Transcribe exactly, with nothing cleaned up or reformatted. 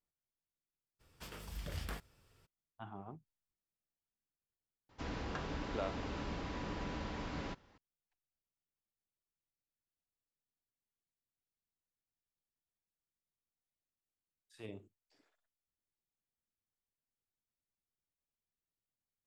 Ajá, claro. Sí,